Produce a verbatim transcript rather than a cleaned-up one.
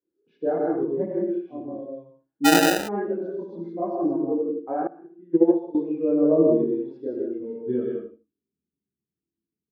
stärkere Package, aber mir hat es trotzdem Spaß gemacht. Und allein die Videos und so einer Runde interessieren mich schon. Ja.